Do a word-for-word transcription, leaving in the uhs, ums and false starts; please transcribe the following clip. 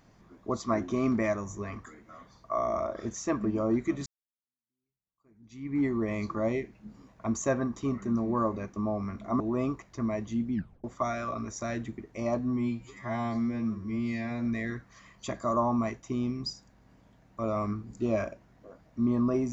What's my game battles link? Uh, it's simple, yo. You could just click G B rank, right? I'm seventeenth in the world at the moment. I'm a link to my G B profile on the side. You could add me, comment me on there. Check out all my teams. But um, yeah, me and Lazy.